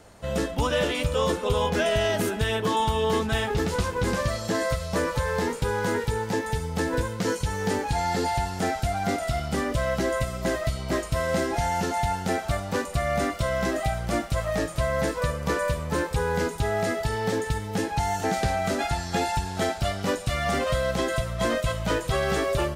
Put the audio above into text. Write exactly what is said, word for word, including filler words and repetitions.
Bude li to kolo bez nebo, ne?